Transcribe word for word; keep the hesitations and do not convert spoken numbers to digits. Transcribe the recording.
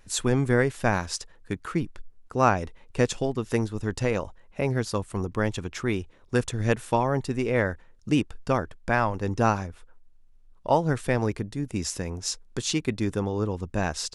swim very fast, could creep, glide, catch hold of things with her tail, hang herself from the branch of a tree, lift her head far into the air, leap, dart, bound, and dive. All her family could do these things, but she could do them a little the best.